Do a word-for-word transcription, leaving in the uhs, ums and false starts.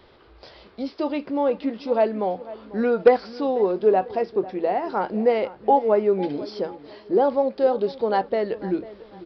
Historiquement et culturellement, le berceau de la presse populaire naît au Royaume-Uni. L'inventeur de ce qu'on appelle le